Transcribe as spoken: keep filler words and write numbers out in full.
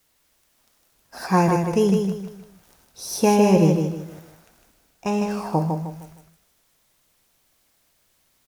χαρτί, χέρι, έχω.